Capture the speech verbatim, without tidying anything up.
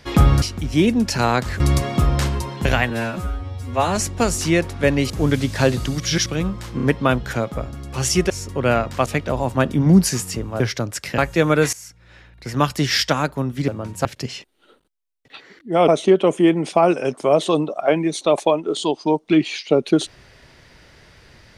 Jeden Tag, Rainer, was passiert, wenn ich unter die kalte Dusche springe mit meinem Körper? Passiert das oder was fängt auch auf mein Immunsystem? Widerstandskräfte. Sagt ihr immer, das, das macht dich stark und widerstandsfähig. Ja, passiert auf jeden Fall etwas und einiges davon ist auch wirklich statistisch